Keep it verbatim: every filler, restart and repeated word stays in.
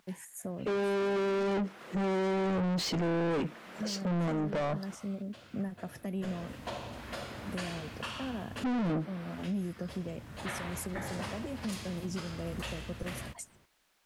そうです。へえ、へえ、面白い。そうなんだ。話になんか二人の出会いとか、うん、水と火で一緒に過ごす中で本当に自分がやりたいことを探して